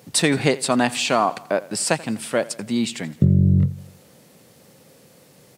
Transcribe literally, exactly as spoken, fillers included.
two hits on F sharp at the second fret of the E string.